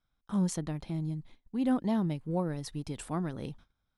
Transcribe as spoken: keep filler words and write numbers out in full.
"Oh," said D'Artagnan, "we don't now make war as we did formerly."